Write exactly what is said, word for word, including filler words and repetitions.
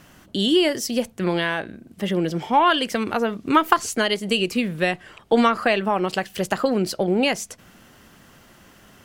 är så jättemånga personer som har liksom, alltså man fastnar i sitt eget huvud och man själv har någon slags prestationsångest.